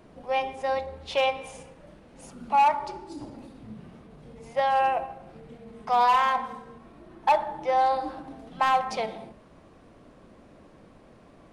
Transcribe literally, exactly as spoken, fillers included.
When the chains part, the climb up the mountain.